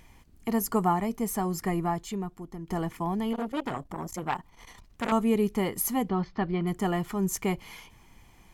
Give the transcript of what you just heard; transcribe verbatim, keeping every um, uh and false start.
Razgovarajte sa uzgajivačima putem telefona ili video poziva. Provjerite sve dostavljene telefonske